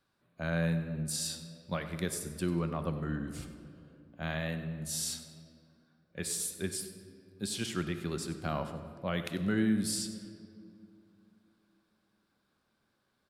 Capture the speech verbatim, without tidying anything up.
and like he gets to do another move, and it's it's it's just ridiculously powerful. Like it moves